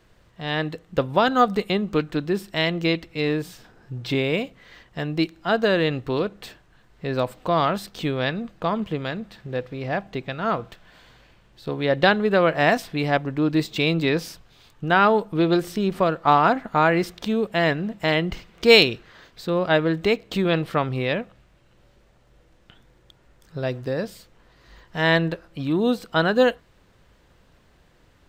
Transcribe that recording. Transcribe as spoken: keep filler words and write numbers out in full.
and the one of the input to this AND gate is J, and the other input is of course Q N complement that we have taken out. So we are done with our S. We have to do these changes. Now we will see for R. R is Q N and K. So I will take Q N from here like this and use another